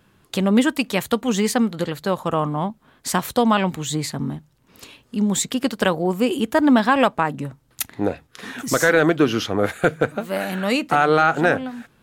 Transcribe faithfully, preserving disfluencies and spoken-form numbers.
Και νομίζω ότι και αυτό που ζήσαμε τον τελευταίο χρόνο, σε αυτό μάλλον που ζήσαμε, η μουσική και το τραγούδι ήταν μεγάλο απάγγιο. Ναι. Μακάρι να μην το ζούσαμε. Βέβαια, εννοείται. Αλλά ναι.